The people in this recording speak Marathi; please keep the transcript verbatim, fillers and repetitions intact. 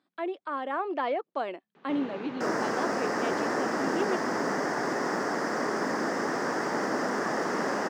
आणि आरामदायक पण आणि नवीन लोकांना भेटण्याची संधीही मिळते.